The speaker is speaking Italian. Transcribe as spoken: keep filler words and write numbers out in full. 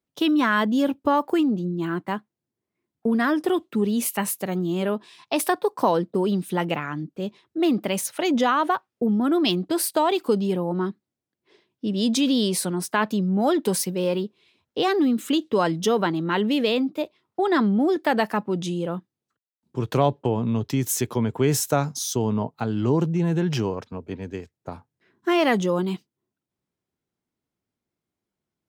che mi ha a dir poco indignata. Un altro turista straniero è stato colto in flagrante mentre sfregiava un monumento storico di Roma. I vigili sono stati molto severi e hanno inflitto al giovane malvivente una multa da capogiro. Purtroppo notizie come questa sono all'ordine del giorno, Benedetta. Hai ragione.